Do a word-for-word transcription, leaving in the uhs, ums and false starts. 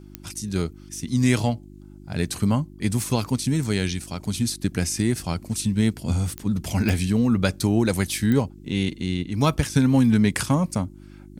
partie de, c'est inhérent à l'être humain. Et donc, il faudra continuer de voyager, il faudra continuer de se déplacer, il faudra continuer de prendre l'avion, le bateau, la voiture. Et, et, et moi, personnellement, une de mes craintes,